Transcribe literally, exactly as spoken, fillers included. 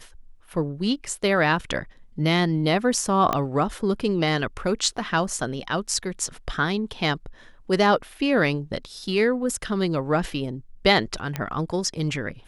For weeks thereafter, Nan never saw a rough-looking man approach the house on the outskirts of Pine Camp without fearing that here was coming a ruffian bent on her uncle's injury.